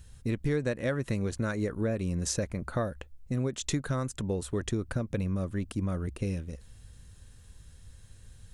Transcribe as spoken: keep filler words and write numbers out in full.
It appeared that everything was not yet ready in the second cart, in which two constables were to accompany Mavriky Mavrikyevich.